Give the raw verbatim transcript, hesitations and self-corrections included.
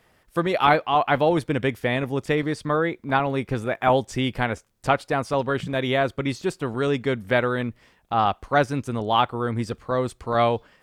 For me, I, I've always been a big fan of Latavius Murray, not only because of the L T kind of touchdown celebration that he has, but he's just a really good veteran uh, presence in the locker room. He's a pro's pro.